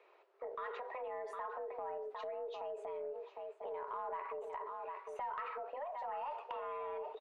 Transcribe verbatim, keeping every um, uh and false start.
entrepreneur, self-employed, dream chasing, you know, all that kind of stuff. So I hope you enjoy it, and